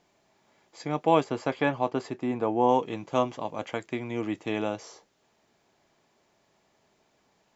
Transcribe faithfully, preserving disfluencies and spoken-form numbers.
Singapore is the second hottest city in the world in terms of attracting new retailers